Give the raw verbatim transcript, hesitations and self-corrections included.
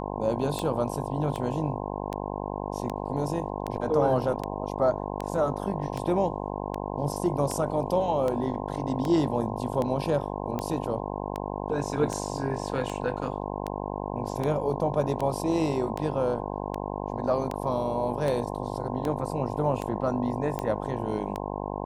Bah bien sûr, vingt-sept millions, t'imagines? C'est combien c'est? J'attends, ouais. j'attends, je sais pas. C'est un truc, justement. On sait que dans cinquante ans, euh, les prix des billets ils vont être dix fois moins chers. On le sait, tu vois. Ouais, c'est vrai que c'est... Ouais, je suis d'accord. Donc c'est-à-dire, autant pas dépenser et au pire, euh, je mets de l'argent... Enfin, en vrai, c'est trois cent cinquante millions. De toute façon, justement, je fais plein de business et après, je...